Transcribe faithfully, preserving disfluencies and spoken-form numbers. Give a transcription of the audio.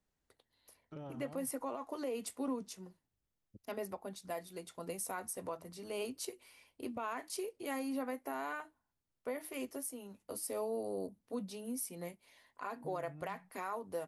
E depois Aham. você coloca o leite por último. A mesma quantidade de leite condensado, você bota de leite e bate, e aí já vai estar perfeito, assim, o seu pudim em si, né? Agora, pra Uhum. calda.